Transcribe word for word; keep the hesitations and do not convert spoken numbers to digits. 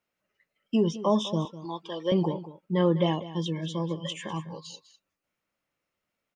He was also multilingual, no doubt as a result of his travels.